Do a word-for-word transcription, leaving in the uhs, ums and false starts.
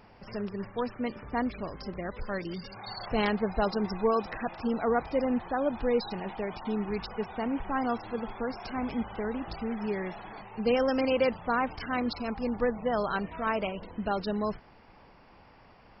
Systems enforcement central to their party. Fans of Belgium's World Cup team erupted in celebration as their team reached the semi-finals for the first time in thirty-two years. They eliminated five-time champion Brazil on Friday. Belgium will